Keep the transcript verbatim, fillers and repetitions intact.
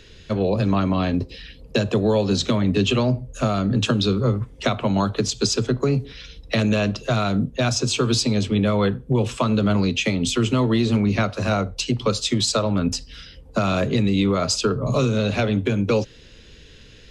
In my mind, that the world is going digital um, in terms of, of capital markets specifically, and that um, asset servicing as we know it will fundamentally change. There's no reason we have to have T plus two settlement uh, in the U S or other than having been built